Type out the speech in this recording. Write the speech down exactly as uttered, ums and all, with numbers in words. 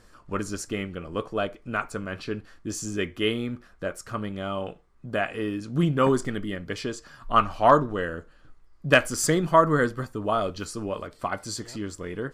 What is this game going to look like? Not to mention, this is a game that's coming out that is, we know is going to be ambitious on hardware. That's the same hardware as Breath of the Wild, just what, like five to six yep. years later.